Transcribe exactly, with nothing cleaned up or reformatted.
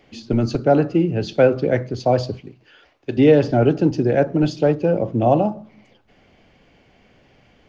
The municipality has failed to act decisively. The D A has now written to the administrator of Nala